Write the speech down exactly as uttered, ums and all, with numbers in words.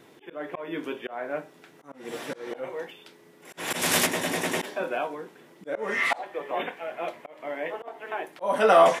Should I call you Vagina? I'm gonna tell you. That works. Yeah, that works. That works. I like those songs. Uh, uh, uh, Alright. Oh, hello.